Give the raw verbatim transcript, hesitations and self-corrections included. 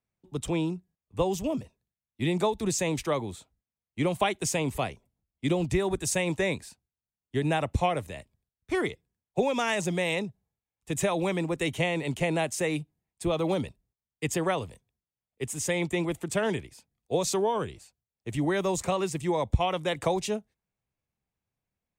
between those women. You didn't go through the same struggles. You don't fight the same fight. You don't deal with the same things. You're not a part of that, period. Who am I as a man to tell women what they can and cannot say to other women? It's irrelevant. It's the same thing with fraternities or sororities. If you wear those colors, if you are a part of that culture,